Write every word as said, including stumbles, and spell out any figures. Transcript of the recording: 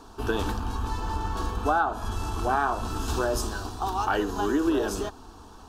I think. Wow. Wow. Fresno. Oh, I, I really am